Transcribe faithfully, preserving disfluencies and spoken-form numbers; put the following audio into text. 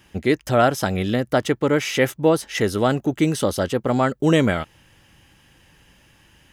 संकेतथळार सांगिल्लें ताचे परस शेफबॉस शेझवान कुकिंग सॉसाचें प्रमाण उणें मेळ्ळां.